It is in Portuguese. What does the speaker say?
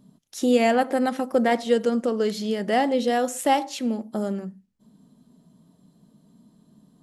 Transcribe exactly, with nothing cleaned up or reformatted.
que ela tá na faculdade de odontologia dela e já é o sétimo ano.